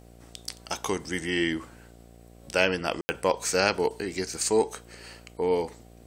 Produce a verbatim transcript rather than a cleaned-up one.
I could review them in that red box there, but who gives a fuck? Or